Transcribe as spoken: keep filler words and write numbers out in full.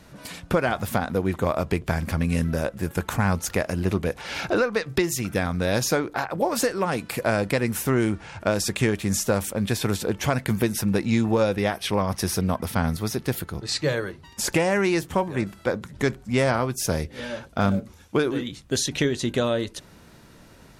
Put out the fact that we've got a big band coming in, that the, the crowds get a little bit a little bit busy down there. So uh, what was it like uh, getting through uh, security and stuff and just sort of uh, trying to convince them that you were the actual artists and not the fans? Was it difficult? It's scary. Scary is probably yeah. b- good, yeah, I would say. Yeah. Um, um, the, the security guy... T-